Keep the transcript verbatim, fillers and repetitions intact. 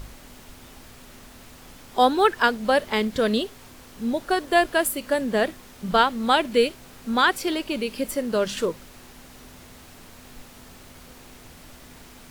অমর আকবর Antony Muqaddar কা সিকন্দর বা মর্দে মা ছেলেকে দেখেছেন দর্শক।